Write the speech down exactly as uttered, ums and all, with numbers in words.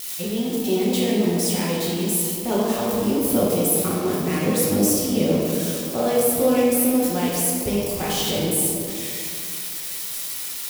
Writing and journaling strategies that will help you focus on what matters most to you while exploring some of life's big questions.